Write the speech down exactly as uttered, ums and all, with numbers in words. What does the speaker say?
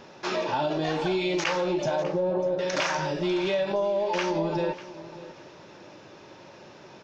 همگی منتظر مهدی موعود